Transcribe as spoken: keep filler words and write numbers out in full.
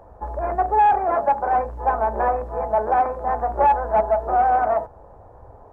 In the glory of the bright summer night, in the light and the shadows of the forest,